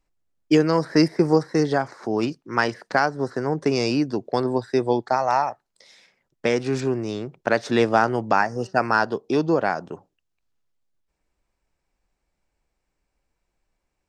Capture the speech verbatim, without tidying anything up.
Eu não sei se você já foi, mas caso você não tenha ido, quando você voltar lá, pede o Junim pra te levar no bairro chamado Eldorado.